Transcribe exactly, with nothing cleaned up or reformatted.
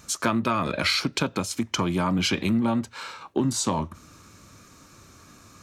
Skandal erschüttert das viktorianische England und sorgt